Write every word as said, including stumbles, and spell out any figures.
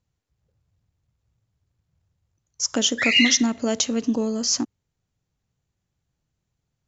скажи как можно оплачивать голосом